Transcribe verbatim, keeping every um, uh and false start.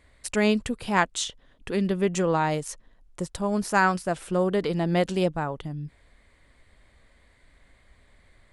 strained to catch, to individualize, the tone sounds that floated in a medley about him.